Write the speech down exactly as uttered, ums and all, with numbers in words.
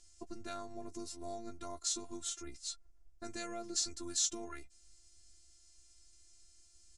up and down one of those long and dark Soho streets, and there I listened to his story.